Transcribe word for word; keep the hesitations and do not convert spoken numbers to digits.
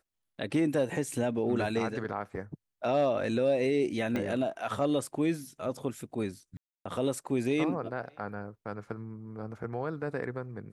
اكيد انت هتحس اللي انا بقول عليه بتعدي ده. بالعافية. اه، اللي هو ايه يعني، ايوه. انا اخلص كويز ادخل في كويز، اخلص كويزين. اه لا، انا انا في الم... انا في الموال ده تقريبا من